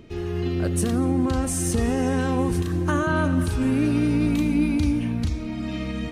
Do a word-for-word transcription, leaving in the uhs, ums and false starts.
I tell myself I'm free.